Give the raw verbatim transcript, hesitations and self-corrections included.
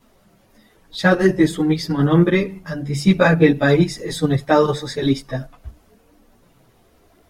Ya desde su mismo nombre, anticipa que el país es un estado socialista.